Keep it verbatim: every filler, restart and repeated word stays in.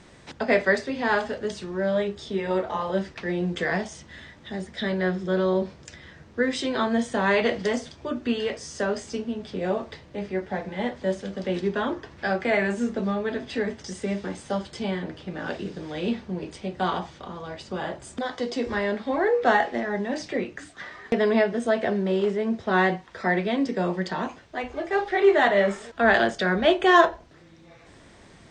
Okay, first we have this really cute olive green dress. Has kind of little ruching on the side. This would be so stinking cute if you're pregnant, this with a baby bump. Okay, this is the moment of truth to see if my self-tan came out evenly when we take off all our sweats. Not to toot my own horn, but there are no streaks. Okay, then we have this like amazing plaid cardigan to go over top. Like, look how pretty that is. All right, let's do our makeup.